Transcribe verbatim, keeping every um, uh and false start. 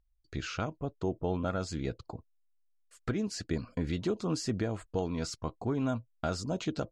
спеша потопал на разведку. В принципе, ведет он себя вполне спокойно, а значит,